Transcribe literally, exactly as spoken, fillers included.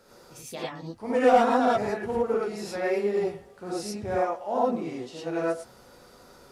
cristiani. Come la manna per il popolo di Israele, così per ogni generazione